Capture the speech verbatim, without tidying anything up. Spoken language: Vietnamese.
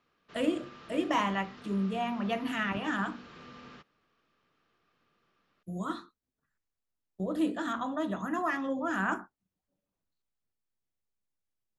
Ý ý bà là Trường Giang mà danh hài á hả? Ủa? Ủa thiệt á hả? Ông đó giỏi nấu ăn luôn á hả?